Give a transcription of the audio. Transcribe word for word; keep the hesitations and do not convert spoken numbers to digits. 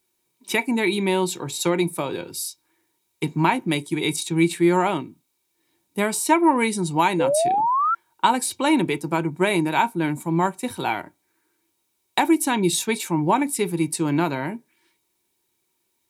checking their emails or sorting photos. It might make you itch to reach for your own. There are several reasons why not to. I'll explain a bit about the brain that I've learned from Mark Tichelaar. Every time you switch from one activity to another,